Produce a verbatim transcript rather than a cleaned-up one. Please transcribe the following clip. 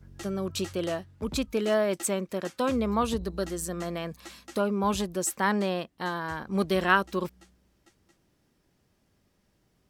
на учителя. Учителя е центъра. Той не може да бъде заменен. Той може да стане а, модератор.